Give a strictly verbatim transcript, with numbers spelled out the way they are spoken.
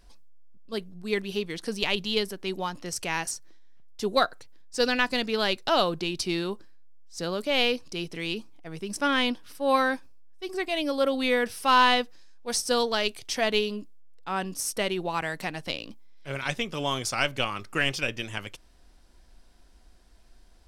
like weird behaviors, because the idea is that they want this gas to work. So they're not going to be like, oh, day two, still okay. Day three, everything's fine. Four, things are getting a little weird. Five, we're still like treading on steady water kind of thing. I mean, I think the longest I've gone, granted I didn't have a